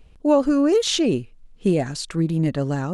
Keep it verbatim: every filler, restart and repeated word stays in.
"Well, who is she?" he asked, reading it aloud.